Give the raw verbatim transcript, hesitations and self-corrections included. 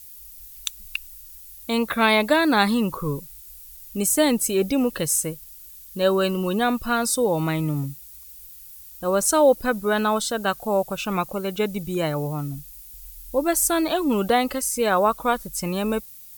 Nkran Ghana ahenkuro. Ni senti edimu kese na ewe animonyam pa nso wɔ ɔman no mu. Ewe sa wo pɛbrɛ na wo hyɛda kɔ kɔhwɛ makoledwa dibia ewo ho no. Wo besan ehunu dan kese a wakora tetenema